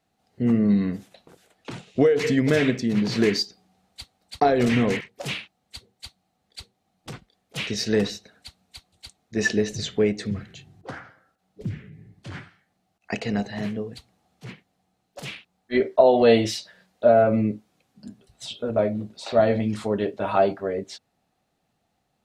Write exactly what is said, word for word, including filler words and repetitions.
Hmm. Where's the humanity in this list? I don't know. This list. This list is way too much. I cannot handle it. We always um, like striving for the, the high grades.